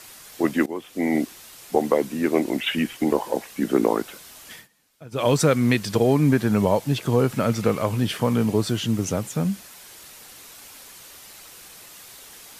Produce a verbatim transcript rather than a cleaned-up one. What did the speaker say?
und die Russen bombardieren und schießen noch auf diese Leute. Also außer mit Drohnen wird ihnen überhaupt nicht geholfen, also dann auch nicht von den russischen Besatzern?